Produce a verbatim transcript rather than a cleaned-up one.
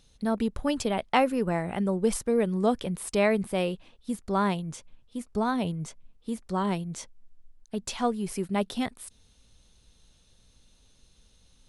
and I'll be pointed at everywhere, and they'll whisper and look and stare and say, he's blind, he's blind, he's blind. I tell you, Suvin, I can't